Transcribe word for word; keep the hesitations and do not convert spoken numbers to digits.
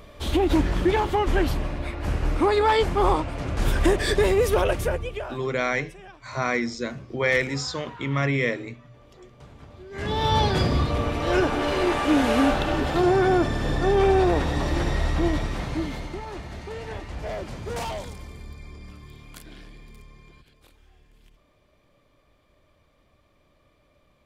We got phone, please. Who are you waiting for? It's Alexandre. Lurai, Raiza, Wellison e Marielle.